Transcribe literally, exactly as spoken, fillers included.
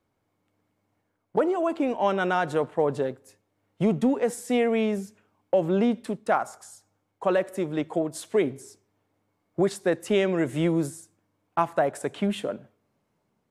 When you're working on an Agile project, you do a series of lead to tasks, collectively called sprints, which the team reviews after execution.